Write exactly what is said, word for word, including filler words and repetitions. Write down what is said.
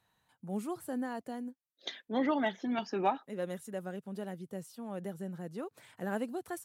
Bonjour Sana Attan. Bonjour, merci de me recevoir. Eh ben, merci d'avoir répondu à l'invitation, heu, d'AirZen Radio. Alors avec votre